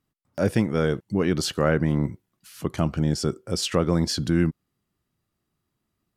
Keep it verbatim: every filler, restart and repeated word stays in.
I think that what you're describing for companies that are struggling to do